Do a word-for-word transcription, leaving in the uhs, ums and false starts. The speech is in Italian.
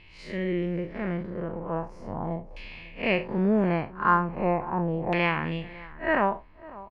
è comune anche a noi italiani, però